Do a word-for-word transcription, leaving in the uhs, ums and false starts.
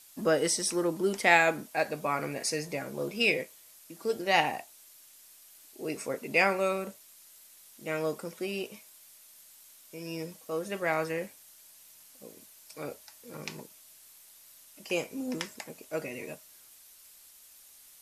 but it's this little blue tab at the bottom that says download here. You click that, wait for it to download, download complete, and you close the browser. Oh, um, I can't move. Okay, okay, there you go.